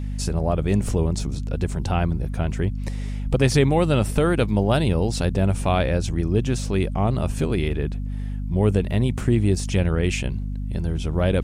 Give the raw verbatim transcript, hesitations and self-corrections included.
and a lot of influence. It was a different time in the country. But they say more than a third of millennials identify as religiously unaffiliated, more than any previous generation. And there's a write-up